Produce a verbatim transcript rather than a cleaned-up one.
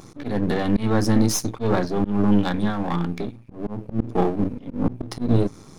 Ddala ddala neebaza ne ssekwebaza omuluŋŋamya wange olw'okumpa obudde n'okutereeza.